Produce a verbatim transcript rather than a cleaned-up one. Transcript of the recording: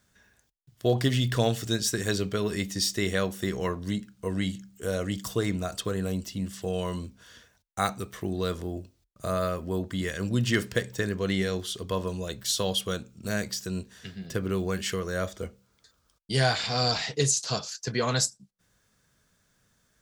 What gives you confidence that his ability to stay healthy or re or re uh, reclaim that twenty nineteen form at the pro level uh, will be it? And would you have picked anybody else above him? Like Sauce went next and mm-hmm. Thibodeau went shortly after. Yeah, uh, it's tough, to be honest.